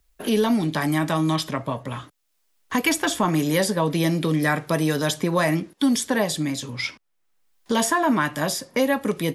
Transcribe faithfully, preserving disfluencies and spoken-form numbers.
i la muntanya del nostre poble. Aquestes famílies gaudien d'un llarg període estiuenc d'uns tres mesos. La Sala Mates era propietat